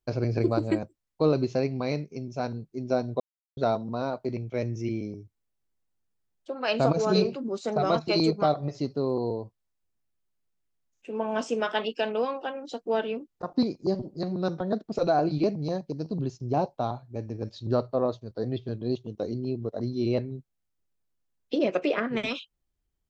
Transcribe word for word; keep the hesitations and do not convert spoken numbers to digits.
Nggak sering-sering banget. Aku lebih sering main Insan Insan sama Feeding Frenzy. Cuma Sama si Insakuarium tuh bosen sama banget si kayak cuma Farmis itu. cuma ngasih makan ikan doang kan Insakuarium. Tapi yang yang menantangnya tuh pas ada aliennya, kita tuh beli senjata, ganti-ganti senjata terus, senjata ini, senjata ini, senjata ini buat alien. Iya, tapi aneh.